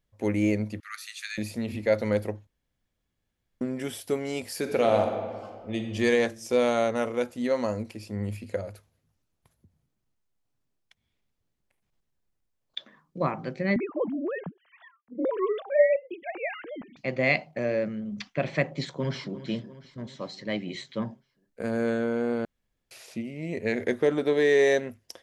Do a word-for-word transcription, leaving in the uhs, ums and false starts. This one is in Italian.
Lenti, però sì, c'è del significato, ma è troppo un giusto mix tra leggerezza narrativa, ma anche significato. Guarda, te ne dico ed è ehm, Perfetti Sconosciuti, non so se l'hai visto. Eh, sì, è, è quello dove